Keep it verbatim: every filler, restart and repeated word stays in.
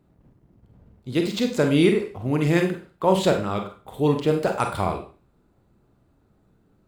ییٚتہِ چھِ ژِمیر، ہوٗنۍ ہینٛگ، کوثر ناگ، کھوٗل چین تہٕ اکہٕ حال۔